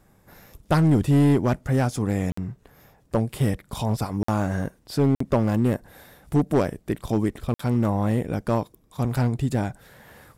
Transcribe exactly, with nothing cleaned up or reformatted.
ตั้งอยู่ที่วัดพระยาสุเรนตรงเขตคลองสามวาซึ่งตรงนั้นเนี่ยผู้ป่วยติดโควิดค่อนข้างน้อยแล้วก็ค่อนข้างที่จะ